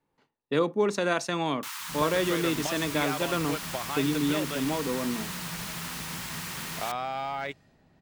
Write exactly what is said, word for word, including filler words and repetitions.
Léopold Sédar Senghor horejo leydi Sénégal gadano ko yimi yenke mawɗo wonno.